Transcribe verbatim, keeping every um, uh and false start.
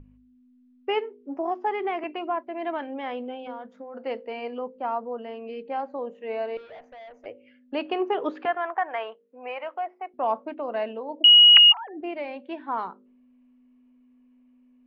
फिर बहुत सारी नेगेटिव बातें मेरे मन में आई, नहीं यार छोड़ देते हैं, लोग क्या बोलेंगे, क्या सोच रहे हैं, अरे ऐसे ऐसे। लेकिन फिर उसके बाद मैंने कहा नहीं, मेरे को इससे प्रॉफिट हो रहा है, लोग भी रहे हैं कि हाँ